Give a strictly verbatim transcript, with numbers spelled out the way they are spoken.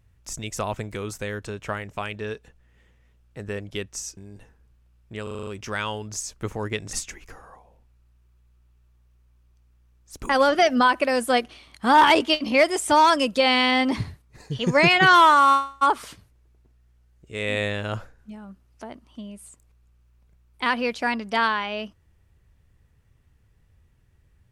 sneaks off and goes there to try and find it, and then gets nearly drowned before getting Street Girl. Spooky. I love that Makoto's like, ah, oh, you can hear the song again. He ran off. Yeah. Yeah, but he's out here trying to die.